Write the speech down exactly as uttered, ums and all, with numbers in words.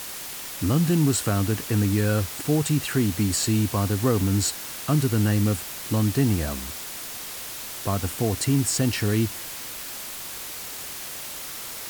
London was founded in the year forty-three B C by the Romans under the name of Londinium. By the fourteenth century,